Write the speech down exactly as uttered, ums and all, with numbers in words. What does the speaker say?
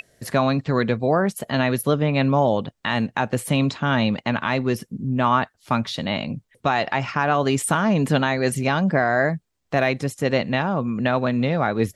was going through a divorce and I was living in mold and at the same time, and I was not functioning. But I had all these signs when I was younger that I just didn't know. No one knew. I was